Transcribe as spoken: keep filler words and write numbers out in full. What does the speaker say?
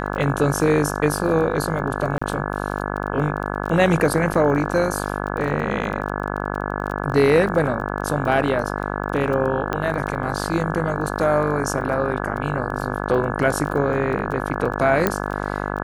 Entonces eso, eso me gusta mucho. Un, una de mis canciones favoritas eh, de él, bueno, son varias, pero una de las que más siempre me ha gustado es Al lado del camino. Es todo un clásico de, de Fito Páez.